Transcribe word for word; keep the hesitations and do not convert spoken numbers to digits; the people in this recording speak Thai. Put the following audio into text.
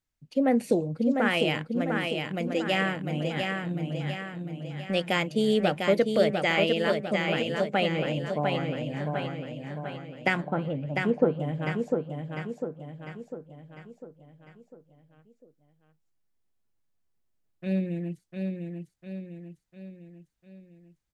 ที่มันสูงขึ้นไปอ่ะมันมันจะยากมันจะยากมันจะยากในการที่แบบเขาจะเปิดใจรับคนใหม่เข้าไปใหม่เข้าไปใหม่เข้าไปตามความเห็นของที่สุดนะคะที่สุดนะคะที่สุดนะคะที่สุดนะคะที่สุดนะคะที่สุดนะคะที่สุดนะคะอืมอืมอืมอืมอืม